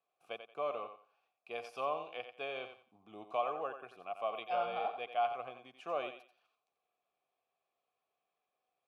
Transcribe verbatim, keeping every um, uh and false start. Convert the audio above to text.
FedCoro, que son este blue collar workers de una fábrica de, de carros en Detroit,